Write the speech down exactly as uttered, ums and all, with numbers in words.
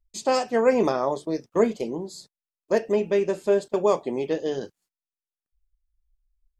Start your emails with greetings. Let me be the first to welcome you to Earth.